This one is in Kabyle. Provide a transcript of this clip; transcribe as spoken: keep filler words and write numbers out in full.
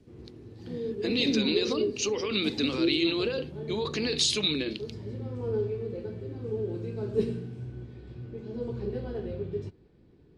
Anida nniḍen ttruḥun medden ɣer yinurar iwakken ad stumnen.